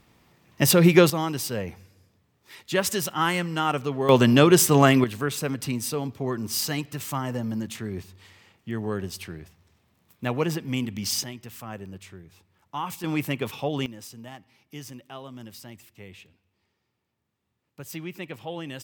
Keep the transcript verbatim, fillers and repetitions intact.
And so he goes on to say, just as I am not of the world, and notice the language, verse seventeen, so important, sanctify them in the truth. Your word is truth. Now, what does it mean to be sanctified in the truth? Often we think of holiness, and that is an element of sanctification. But see, we think of holiness